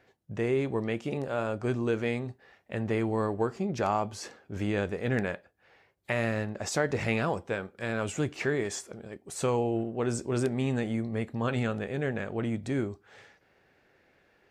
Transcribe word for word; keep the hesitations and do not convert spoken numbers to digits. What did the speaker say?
They were making a good living and they were working jobs via the internet. And I started to hang out with them and I was really curious. I mean, like, so what, is, what does it mean that you make money on the internet? What do you do?